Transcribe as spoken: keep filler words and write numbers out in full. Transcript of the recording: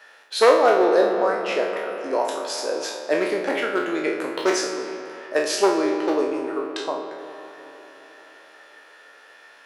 So I will end my chapter, the author says, and we can picture her doing it complacently and slowly pulling in her tongue.